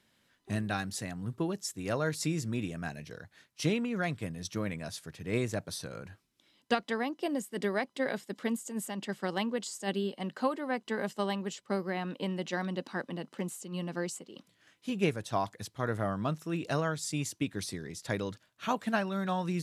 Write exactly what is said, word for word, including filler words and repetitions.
And I'm Sam Lupowitz, the L R C's media manager. Jamie Rankin is joining us for today's episode. Doctor Rankin is the director of the Princeton Center for Language Study and co-director of the language program in the German department at Princeton University. He gave a talk as part of our monthly L R C speaker series titled, How Can I Learn All These